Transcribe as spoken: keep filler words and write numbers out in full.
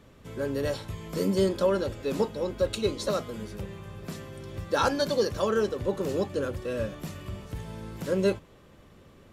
なんでね、全然倒れなくて、もっと本当は綺麗にしたかったんですよ。で、あんなとこで倒れると僕も思ってなくて、なんで